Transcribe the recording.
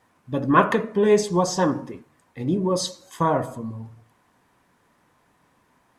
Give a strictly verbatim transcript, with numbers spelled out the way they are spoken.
But the market-place was empty, and he was far from home.